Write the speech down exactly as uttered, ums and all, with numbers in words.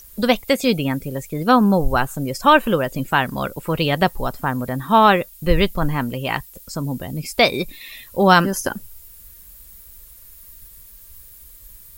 Då väcktes ju idén till att skriva om Moa som just har förlorat sin farmor och få reda på att farmodern har burit på en hemlighet som hon börjar nysta i. Och, just det.